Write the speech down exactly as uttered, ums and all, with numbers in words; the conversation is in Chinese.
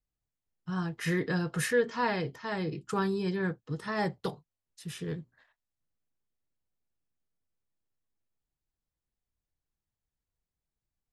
啊，只呃不是太太专业，就是不太懂，就是